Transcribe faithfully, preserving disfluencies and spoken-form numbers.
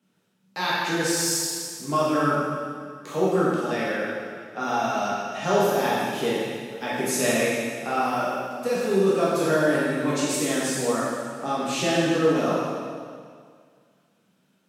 actress, mother, poker player, uh, health advocate, I could say. Uh, definitely look up to her and what she stands for. Um, Shannon Burwell.